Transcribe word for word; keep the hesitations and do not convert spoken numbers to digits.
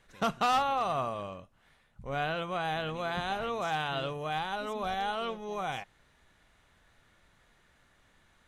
Oh, well, well, well, well, well, well, well.